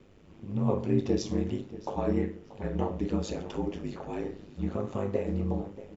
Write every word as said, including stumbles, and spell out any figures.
nowadays there's really quiet and not because they are told to be quiet you can't find that anymore